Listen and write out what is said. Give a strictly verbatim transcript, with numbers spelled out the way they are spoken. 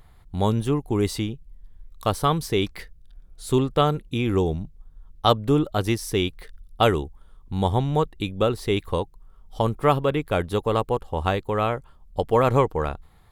Manzoor Qureshi, Qassam Sheikh, চুলতান-ই-ৰৌম, Abdul Aziz Sheikh আৰু মহম্মদ ইকবাল শ্বেইখক সন্ত্ৰাসবাদী কাৰ্যকলাপত সহায় কৰাৰ অপৰাধৰ পৰা